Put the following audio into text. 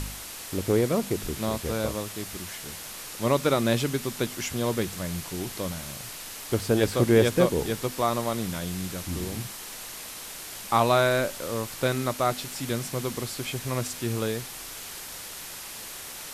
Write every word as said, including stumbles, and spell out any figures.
No to je velký průšvih. No to jako. je velký průšvih. Ono teda ne, že by to teď už mělo být venku, to ne. To se neshoduje s tebou. Je to plánovaný na jiný datum. Hmm. Ale v ten natáčecí den jsme to prostě všechno nestihli.